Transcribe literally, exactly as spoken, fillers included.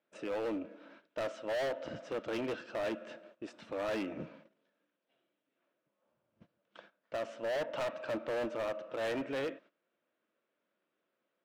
Das Wort zur Dringlichkeit ist frei. Das Wort hat Kantonsrat Brändle